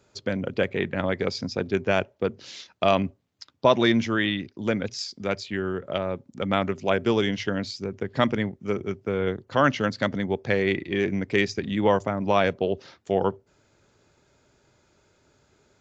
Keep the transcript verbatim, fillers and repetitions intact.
it's been a decade now, I guess, since I did that. But um, bodily injury limits, that's your uh, amount of liability insurance that the company, the, the car insurance company will pay in the case that you are found liable for